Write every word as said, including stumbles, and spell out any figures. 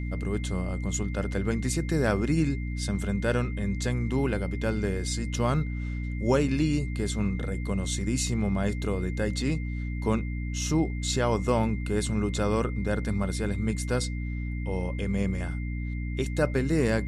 Aprovecho a consultarte. El veintisiete de abril se enfrentaron en Chengdu, la capital de Sichuan, Wei Li, que es un reconocidísimo maestro de Tai Chi, con Xu Xiaodong, que es un luchador de artes marciales mixtas o M M A. Esta pelea,